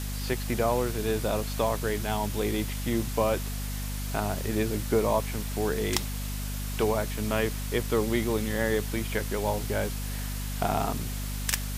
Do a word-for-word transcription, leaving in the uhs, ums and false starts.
sixty dollars. It is out of stock right now on Blade H Q, but uh, it is a good option for a dual action knife. If they're legal in your area, please check your laws, guys. Um,